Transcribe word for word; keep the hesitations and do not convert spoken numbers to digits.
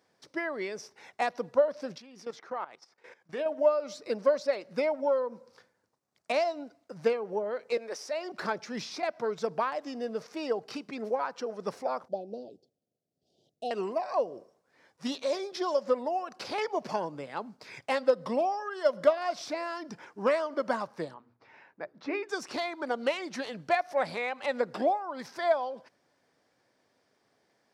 experienced at the birth of Jesus Christ. There was, in verse eight, there were, and there were in the same country shepherds abiding in the field, keeping watch over the flock by night. And lo, the angel of the Lord came upon them, and the glory of God shined round about them. Now, Jesus came in a manger in Bethlehem, and the glory fell